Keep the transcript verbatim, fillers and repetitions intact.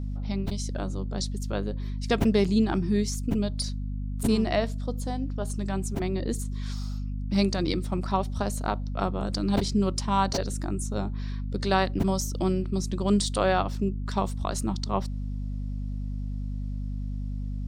abhängig. Also beispielsweise, ich glaube in Berlin am höchsten mit zehn, elf Prozent, was eine ganze Menge ist. Hängt dann eben vom Kaufpreis ab, aber dann habe ich einen Notar, der das Ganze begleiten muss und muss eine Grundsteuer auf den Kaufpreis noch drauf.